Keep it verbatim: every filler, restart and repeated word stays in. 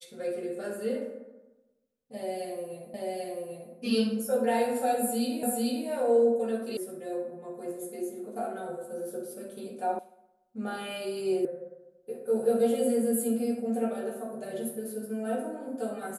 que vai querer fazer. É, é, Sim. Sobrar eu fazia, fazia, ou quando eu queria sobre alguma coisa específica, eu falava, não, vou fazer sobre isso aqui e tal. Mas eu, eu vejo às vezes assim que com o trabalho da faculdade as pessoas não levam tão a